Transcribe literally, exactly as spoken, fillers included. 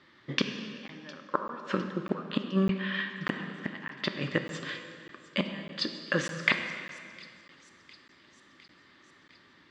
the day and the earth working, that's going to activate this. And a